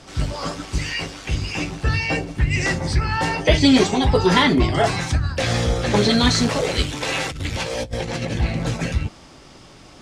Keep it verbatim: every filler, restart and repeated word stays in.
The thing is, when I put my hand near it, it comes in nice and quickly.